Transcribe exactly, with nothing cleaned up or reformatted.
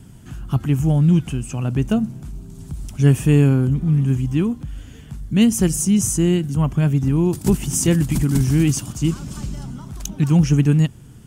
rappelez-vous en août sur la bêta, j'avais fait euh, une ou deux vidéos, mais celle-ci c'est disons la première vidéo officielle depuis que le jeu est sorti, et donc je vais donner